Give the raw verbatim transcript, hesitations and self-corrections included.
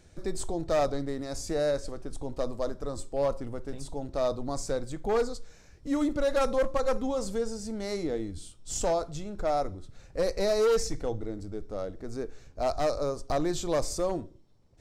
Vai ter descontado ainda I N S S, vai ter descontado o Vale Transporte, ele vai ter Sim. descontado uma série de coisas, e o empregador paga duas vezes e meia isso, só de encargos. É, é esse que é o grande detalhe. Quer dizer, a, a, a legislação